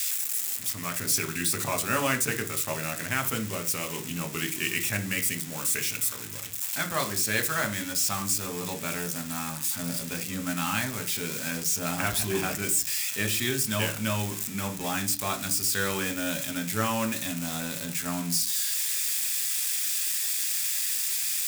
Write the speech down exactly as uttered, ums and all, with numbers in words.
I'm not going to say reduce the cost of an airline ticket. That's probably not going to happen, but, uh, but you know, but it, it can make things more efficient for everybody. And probably safer. I mean, this sounds a little better than uh, the human eye, which is uh, absolutely has its issues. No, yeah. no, no blind spot necessarily in a in a drone, and uh, a drone's